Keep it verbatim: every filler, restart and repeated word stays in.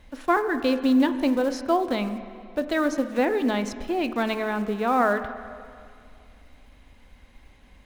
The farmer gave me nothing but a scolding, but there was a very nice pig running around the yard.